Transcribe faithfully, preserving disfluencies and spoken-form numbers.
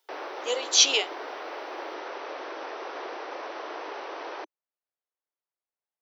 Не рычи.